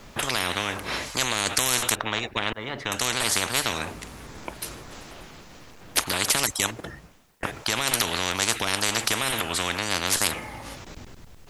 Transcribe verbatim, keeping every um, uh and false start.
thuốc lào thôi. Nhưng mà tôi thực mấy cái quán đấy ở trường tôi nó lại dẹp hết rồi. Đấy chắc là kiếm kiếm ăn đủ rồi, mấy cái quán đấy nó kiếm ăn đủ rồi nên là nó dẹp.